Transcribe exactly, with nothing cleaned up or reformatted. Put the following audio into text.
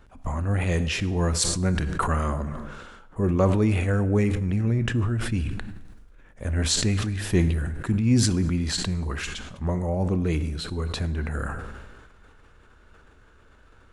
Upon her head she wore a splendid crown. Her lovely hair waved nearly to her feet, and her stately figure could easily be distinguished among all the ladies who attended her.